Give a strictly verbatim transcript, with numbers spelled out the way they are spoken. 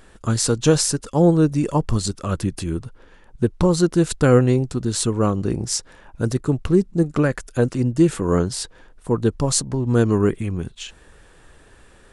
I suggested only the opposite attitude, the positive turning to the surroundings and the complete neglect and indifference for the possible memory image.